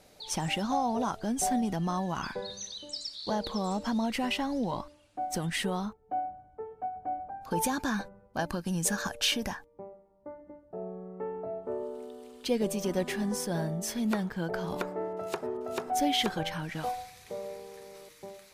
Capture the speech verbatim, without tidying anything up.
小时候我老跟村里的猫玩，外婆怕猫抓伤我，总说回家吧，外婆给你做好吃的。这个季节的春笋脆嫩可口，最适合炒肉。